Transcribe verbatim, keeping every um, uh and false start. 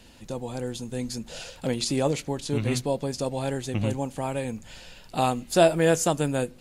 doubleheaders and things. And I mean, you see other sports too. Mm-hmm. Baseball plays doubleheaders. They mm-hmm. played one Friday, and um, so I mean, that's something that